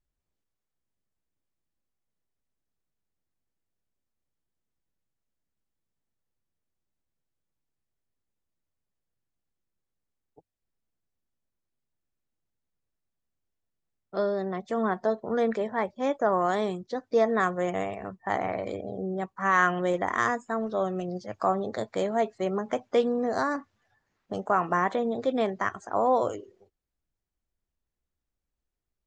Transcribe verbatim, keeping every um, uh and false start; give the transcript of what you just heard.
Ừ, nói chung là tôi cũng lên kế hoạch hết rồi. Trước tiên là về phải nhập hàng về đã, xong rồi mình sẽ có những cái kế hoạch về marketing nữa. Mình quảng bá trên những cái nền tảng xã hội.